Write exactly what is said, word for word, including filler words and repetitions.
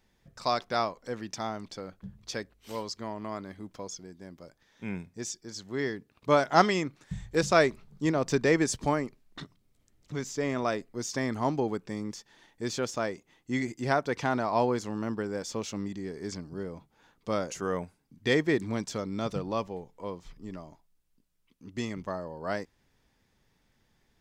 clocked out every time to check what was going on and who posted it then. But mm. it's it's weird. But I mean, it's like, you know, to David's point with saying like with staying humble with things, it's just like you you have to kind of always remember that social media isn't real. But true. David went to another level of, you know, being viral, right?